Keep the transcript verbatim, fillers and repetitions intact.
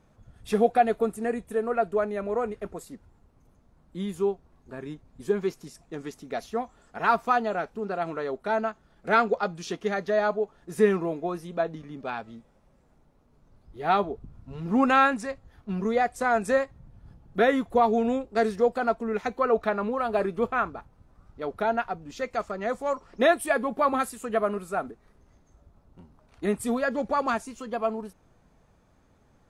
Shehoka ne contineri treno la douane ya Moroni impossible. Izo ngari izo investigation rafanya ratunda rahunda ya ukana rango Abdu Sheke haja yabo zenrongozi badili mbabi yabo mrunanze mru yatsanze bai kwa hunu ngari jokana kulul haki wala ukana mura ngari johamba ya ukana Abdu Sheke afanya effort nensu ya jokwa muhasiso jabanuri zambe yenti huya jokwa muhasiso jabanuri